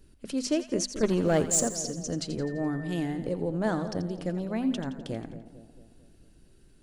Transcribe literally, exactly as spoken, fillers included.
If you take this pretty light substance into your warm hand, it will melt and become a raindrop again.